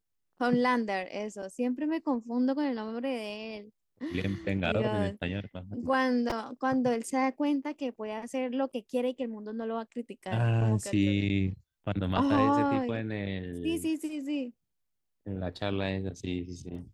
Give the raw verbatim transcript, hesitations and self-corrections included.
Homelander, eso. Siempre me confundo con el nombre de él. El Vengador en Dios. español, más fácil. Cuando, cuando él se da cuenta que puede hacer lo que quiere y que el mundo no lo va a criticar. Ah, Como que actúa. sí, cuando mata a ese tipo Ay, en sí, el, sí, sí, sí. en la charla es así, sí, sí.